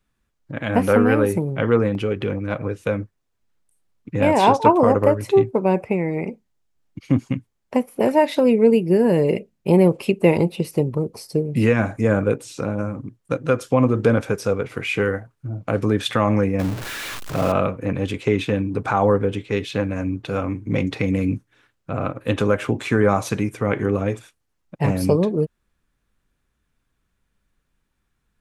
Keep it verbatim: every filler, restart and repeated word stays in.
And That's I really, I amazing. really enjoy doing that with them. Yeah, it's Yeah, just I, a I part love of our that too routine. for my parent. That's that's actually really good. And it'll keep their interest in books too. Yeah, yeah, that's um, that, that's one of the benefits of it for sure. Uh, I believe strongly in uh, in education, the power of education, and um, maintaining uh, intellectual curiosity throughout your life. And Absolutely.